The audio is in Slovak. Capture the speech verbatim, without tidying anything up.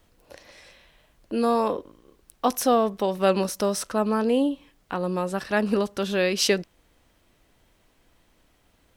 No, oco bol veľmi z toho sklamaný, ale ma zachránilo to, že išiel